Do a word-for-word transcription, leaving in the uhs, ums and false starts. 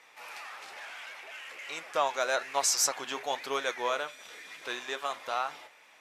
Então, galera, nossa, sacudiu o controle agora, pra ele levantar.